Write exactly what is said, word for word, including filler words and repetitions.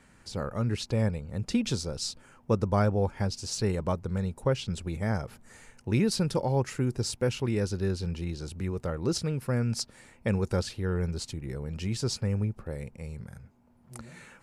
our understanding and teaches us what the Bible has to say about the many questions we have. Lead us into all truth, especially as it is in Jesus. Be with our listening friends and with us here in the studio. In Jesus' name we pray, amen. Amen.